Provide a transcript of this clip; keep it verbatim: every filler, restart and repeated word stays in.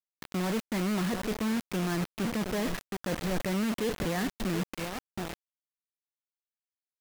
Morrison महत्वपूर्ण सीमांत सीटों पर कब्जा करने के प्रयास में